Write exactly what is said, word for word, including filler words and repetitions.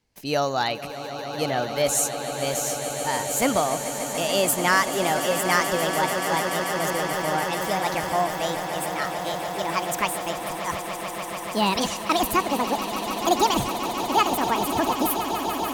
feel like, you know, this this uh, symbol is not, you know, is not doing what, what it was doing before, and feel like your whole faith is not, it, you know, having this crisis of faith. Oh. Yeah, I mean, I mean, it's tough because, like, and again, I think it's so important.